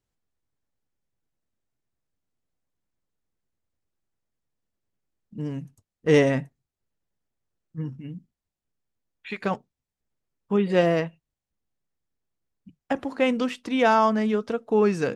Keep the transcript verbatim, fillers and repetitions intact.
Hum, é. Uhum. Fica. Pois é. É porque é industrial, né? E outra coisa,